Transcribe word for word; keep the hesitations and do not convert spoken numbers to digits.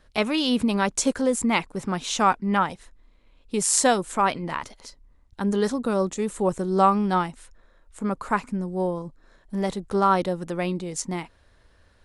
Every evening I tickle his neck with my sharp knife. He is so frightened at it. And the little girl drew forth a long knife from a crack in the wall and let it glide over the reindeer's neck.